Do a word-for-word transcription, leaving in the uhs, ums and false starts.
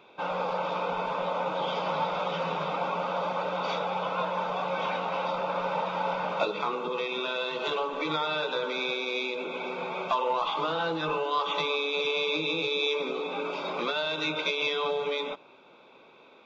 الحمد لله رب العالمين الرحمن الرحيم مالك يوم الدين